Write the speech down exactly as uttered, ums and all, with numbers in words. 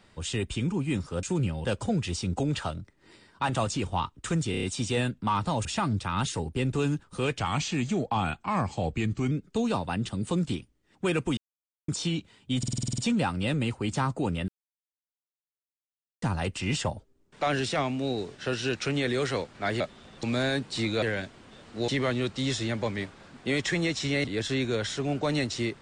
是平陆运河枢纽的控制性工程。按照计划，春节期间马道上闸首边墩和闸室右岸二号边墩都要完成封顶。为了不延期，已经两年没回家过年下来值守。当时项目说是春节留守，哪些我们几个人，我基本上就是第一时间报名，因为春节期间也是一个施工关键期。